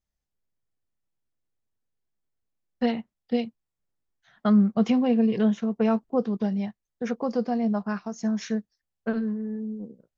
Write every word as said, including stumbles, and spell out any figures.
对对。嗯，我听过一个理论说，不要过度锻炼，就是过度锻炼的话，好像是，嗯，